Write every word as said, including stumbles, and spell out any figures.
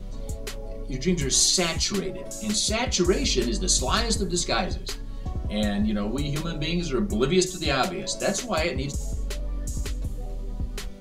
Your dreams are saturated, and saturation is the slyest of disguises. And you know, we human beings are oblivious to the obvious. That's why it needs